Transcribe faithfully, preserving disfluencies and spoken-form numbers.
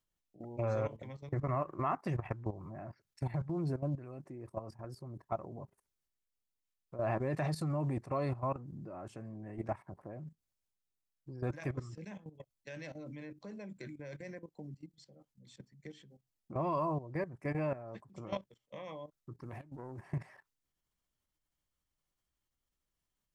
آه، وزاروكا مثلا. ستيفن هار- ما عدتش بحبهم يعني، كنت بحبهم زمان، دلوقتي خلاص حاسسهم اتحرقوا بقى. فبقيت احس ان هو بيتراي هارد عشان يضحك، فاهم؟ بالذات لا ستيفن. بس لا هو يعني من القلة الأجانب الكوميديين بصراحة، مش هتنكرش ده. اه اه، هو جامد كده، كنت ب... شاطر اه. كنت بحبه أوي.